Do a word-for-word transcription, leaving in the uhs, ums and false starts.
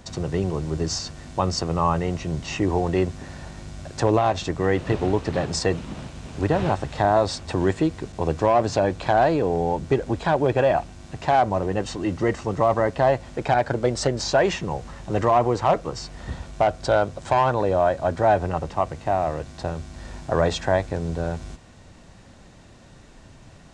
of England with his one seventy-nine engine shoehorned in. To a large degree, people looked at that and said, we don't know if the car's terrific or the driver's okay, or a bit, we can't work it out. The car might have been absolutely dreadful and the driver okay. The car could have been sensational and the driver was hopeless. But um, finally I, I drove another type of car at um, a racetrack, and uh,